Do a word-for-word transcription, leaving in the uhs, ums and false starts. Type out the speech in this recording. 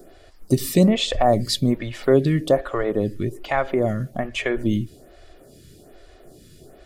The finished eggs may be further decorated with caviar, anchovy.